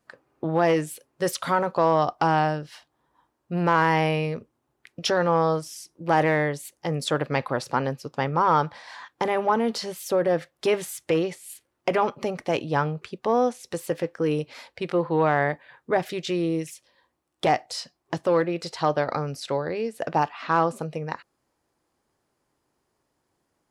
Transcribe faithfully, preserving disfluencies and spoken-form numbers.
was this chronicle of my journals, letters, and sort of my correspondence with my mom. And I wanted to sort of give space. I don't think that young people, specifically people who are refugees, get authority to tell their own stories about how something that